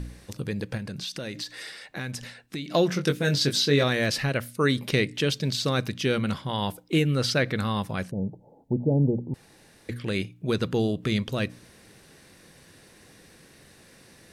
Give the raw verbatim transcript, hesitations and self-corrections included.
of independent states. And the ultra-defensive C I S had a free kick just inside the German half in the second half, I think, which ended quickly with the ball being played